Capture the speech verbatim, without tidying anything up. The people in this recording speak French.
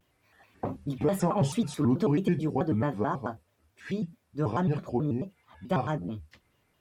Il passa ensuite sous l'autorité du roi de Navarre, puis de Ramire Ier d'Aragon.